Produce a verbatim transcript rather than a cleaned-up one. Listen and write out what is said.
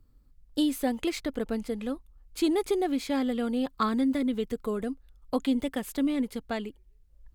ఈ సంక్లిష్ట ప్రపంచంలో చిన్న చిన్న విషయాలలోనే ఆనందాన్ని వెతుక్కోవడం ఒకింత కష్టమే అని చెప్పాలి.